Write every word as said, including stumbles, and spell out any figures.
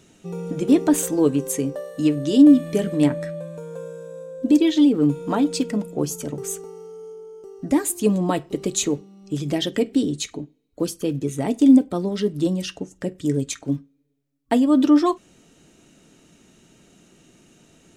Две пословицы. Евгений Пермяк. Бережливым мальчиком Костя рос. Даст ему мать пятачок или даже копеечку, Костя обязательно положит денежку в копилочку. А его дружок